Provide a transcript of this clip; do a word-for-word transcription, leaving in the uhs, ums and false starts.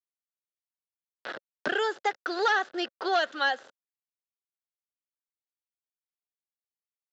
Просто классный космос!